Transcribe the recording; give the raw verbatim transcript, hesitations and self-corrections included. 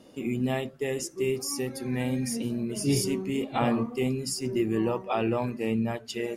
The United States settlements in Mississippi and Tennessee developed along the Natchez River.